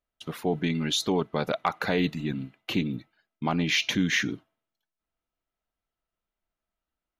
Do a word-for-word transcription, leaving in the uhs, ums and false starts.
before being restored by the Akkadian king Manishtushu.